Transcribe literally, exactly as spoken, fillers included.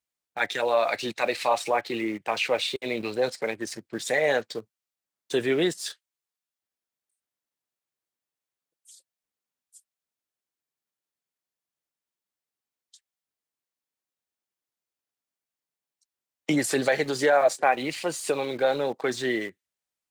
Aquela, aquele tarifaço lá que ele taxou a China em duzentos e quarenta e cinco por cento. Você viu isso? Isso, ele vai reduzir as tarifas, se eu não me engano, coisa de